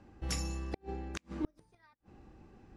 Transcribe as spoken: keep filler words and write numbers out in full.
मुझे